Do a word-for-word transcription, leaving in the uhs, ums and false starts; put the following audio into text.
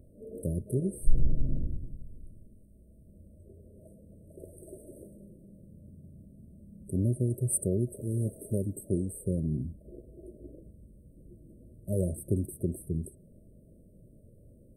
تعترف Generator State Air Plantation. Ah ja, stimmt, stimmt, stimmt.